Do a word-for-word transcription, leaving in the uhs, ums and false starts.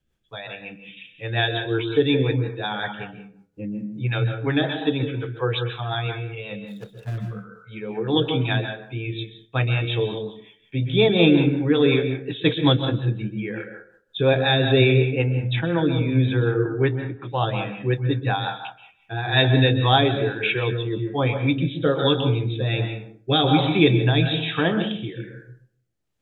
planning. And, and as we're sitting with the doc, and, and, you know, we're not sitting for the first time in September. You know, we're looking at these financials beginning really six months into the year. So as a, an internal user with the client, with the doc, uh, as an advisor, Cheryl, to your point, we can start looking and saying, wow, we see a nice trend here.